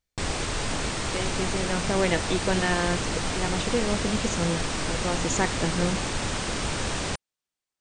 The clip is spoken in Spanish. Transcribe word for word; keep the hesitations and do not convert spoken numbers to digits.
Sí, sí, sí, no, está bueno. Y con las, la mayoría que vos tenés que son, son todas exactas, ¿no?